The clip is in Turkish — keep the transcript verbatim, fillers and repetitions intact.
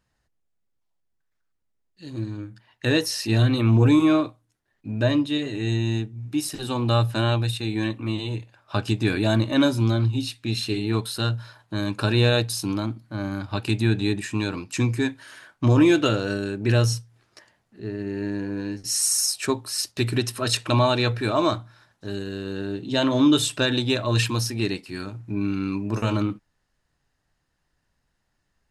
Ee, Evet, yani Mourinho bence e, bir sezon daha Fenerbahçe'yi yönetmeyi hak ediyor. Yani en azından hiçbir şey yoksa e, kariyer açısından e, hak ediyor diye düşünüyorum. Çünkü Mourinho da e, biraz e, s- çok spekülatif açıklamalar yapıyor ama e, yani onun da Süper Lig'e alışması gerekiyor. Hmm, Buranın